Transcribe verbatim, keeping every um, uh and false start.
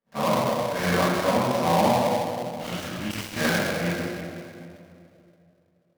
to jako to rzeczywiście